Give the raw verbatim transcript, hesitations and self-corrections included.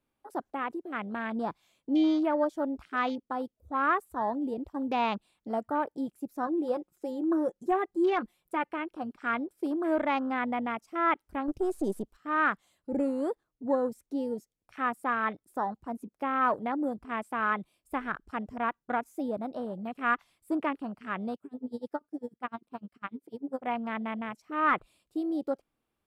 สัปดาห์ที่ผ่านมาเนี่ยมีเยาวชนไทยไปคว้าสองเหรียญทองแดงแล้วก็อีกสิบสองเหรียญฝีมือยอดเยี่ยมจากการแข่งขันฝีมือแรงงานนานาชาติครั้งที่สี่สิบห้าหรือ World Skills คาซานสองพันสิบเก้าณเมืองคาซานสหพันธรัฐรัสเซียนั่นเองนะคะซึ่งการแข่งขันในครั้งนี้ก็คือการแข่งขันฝีมือแรงงานนานาชาติที่มีตัว